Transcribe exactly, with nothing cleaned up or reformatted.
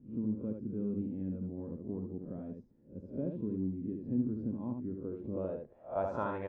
scheduling flexibility and a more affordable price, especially when you get ten percent off your first month by signing